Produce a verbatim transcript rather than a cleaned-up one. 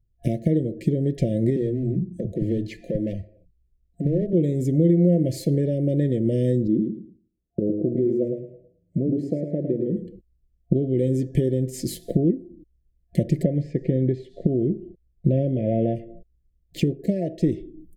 akali mu kilomita ng'emu okuva e Kikoma. Mu Obulenzi mulimu amasomero amanene mangi okugeza Mulusa Academy, Obulenzi Parents School, Katikamu Secondary School n'amalala. Kyokka ate